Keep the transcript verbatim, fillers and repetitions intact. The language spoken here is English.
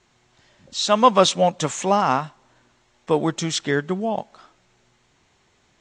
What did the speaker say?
Some of us want to fly, but we're too scared to walk.